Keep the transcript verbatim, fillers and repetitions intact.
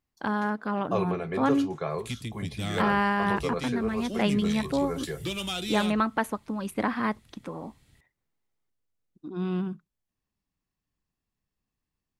Eee, kalau El manament dels nonton vocals Aqui tem coincidiran cuidado, amb eee, el de aqui la apa tem seva namanya, timing-nya respectiva tuh consideració. Dona yang Maria. memang pas waktu mau istirahat, gitu. Mhm.